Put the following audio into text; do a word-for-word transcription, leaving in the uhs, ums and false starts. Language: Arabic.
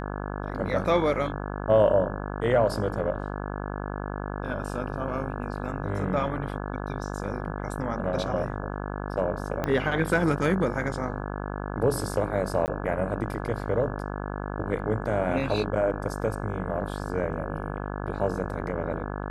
يعتبر اه. اه اه، ايه عاصمتها بقى؟ يا السؤال ده صعب أوي. نيوزيلندا، تصدق امم عمري فكرت في السؤال ده، حاسس إنه ما عداش اه عليا. اه، صعب الصراحة. هي حاجة سهلة طيب ولا حاجة صعبة؟ بص الصراحة هي صعبة، يعني انا هديك كده خيارات و... وانت حاول ماشي. بقى تستثني، معرفش ازاي يعني، بالحظ انت هتجيبها غالبا.